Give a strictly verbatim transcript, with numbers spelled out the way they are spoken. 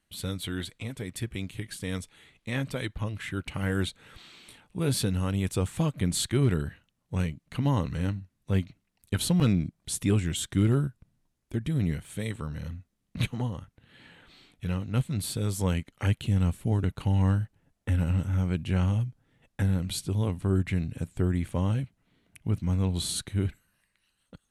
sensors, anti-tipping kickstands, anti-puncture tires. Listen, honey, it's a fucking scooter. Like, come on, man. Like, if someone steals your scooter, they're doing you a favor, man. Come on. You know, nothing says like, I can't afford a car and I don't have a job and I'm still a virgin at thirty-five with my little scooter.